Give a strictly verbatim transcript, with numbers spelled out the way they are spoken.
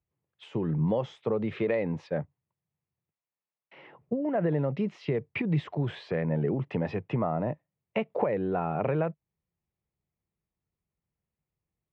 sul mostro di Firenze. Una delle notizie più discusse nelle ultime settimane è quella relativa